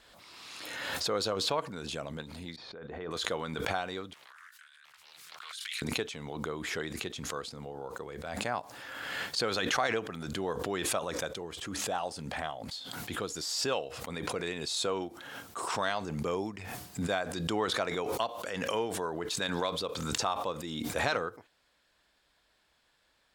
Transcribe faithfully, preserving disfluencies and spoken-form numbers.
So as I was talking to the gentleman, he said, hey, let's go in the patio, speak in the kitchen. We'll go show you the kitchen first, and then we'll work our way back out. So as I tried opening the door, boy, it felt like that door was two thousand pounds, because the sill, when they put it in, is so crowned and bowed that the door's got to go up and over, which then rubs up to the top of the, the header.